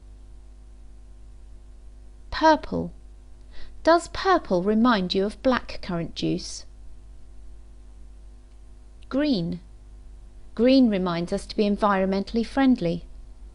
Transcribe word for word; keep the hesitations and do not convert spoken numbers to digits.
Purple. Does purple remind you of blackcurrant juice? Green. Green reminds us to be environmentally friendly.